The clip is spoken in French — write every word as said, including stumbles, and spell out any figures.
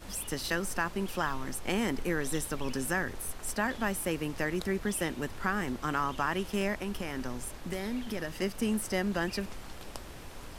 to show-stopping flowers and irresistible desserts. Start by saving thirty-three percent with Prime on all body care and candles. Then get a fifteen stem bunch of